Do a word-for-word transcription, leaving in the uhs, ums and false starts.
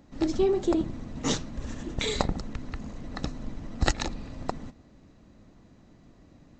Where's the camera, kitty?